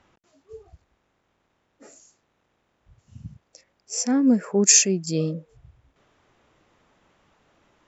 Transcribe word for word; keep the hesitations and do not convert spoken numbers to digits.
самый худший день